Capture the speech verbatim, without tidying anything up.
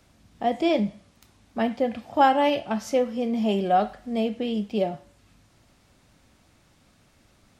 Ydyn, maent yn chwarae os yw hi'n heulog neu beidio.